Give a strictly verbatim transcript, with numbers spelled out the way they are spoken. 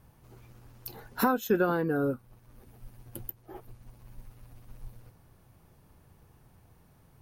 How should I know?